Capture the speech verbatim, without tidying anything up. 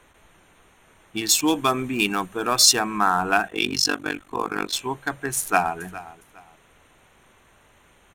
Il suo bambino però si ammala e Isabel corre al suo capezzale.